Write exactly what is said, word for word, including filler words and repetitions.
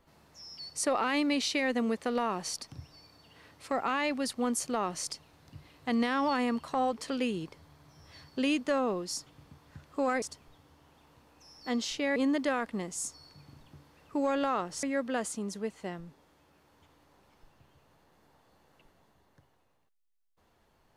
so I may share them with the lost. For I was once lost, and now I am called to lead. Lead those who are and share in the darkness, who are lost, your blessings with them.